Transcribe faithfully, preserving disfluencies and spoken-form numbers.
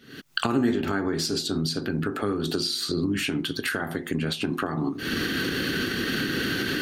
Automated highway systems have been proposed as a solution to the traffic congestion problem.